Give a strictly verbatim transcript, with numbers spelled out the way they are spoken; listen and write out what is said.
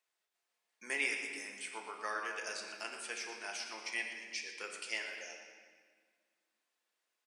Many of the games were regarded as an unofficial national championship of Canada.